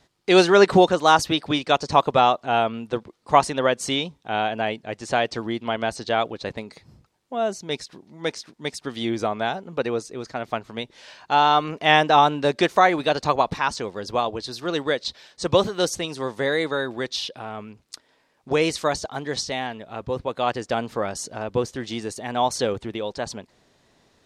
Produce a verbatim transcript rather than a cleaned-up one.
It was really cool because last week we got to talk about um, the crossing the Red Sea, uh, and I, I decided to read my message out, which I think was mixed mixed mixed reviews on that, but it was it was kind of fun for me. Um, and on the Good Friday, we got to talk about Passover as well, which was really rich. So both of those things were very, very rich um, ways for us to understand uh, both what God has done for us, uh, both through Jesus and also through the Old Testament.